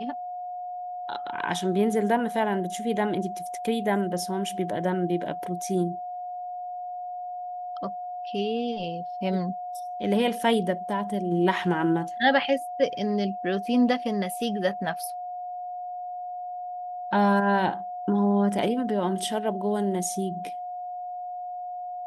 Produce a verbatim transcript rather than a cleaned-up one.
عشان بينزل دم فعلا، بتشوفي دم، انتي بتفتكريه دم بس هو مش بيبقى دم، بيبقى بروتين. اوكي فهمت. اللي هي الفايدة بتاعت اللحمة عامة. انا بحس ان البروتين ده في النسيج ذات نفسه. آه ما هو تقريبا بيبقى متشرب جوه النسيج.